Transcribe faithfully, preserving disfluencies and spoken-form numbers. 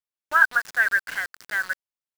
What must I repent, Stanley?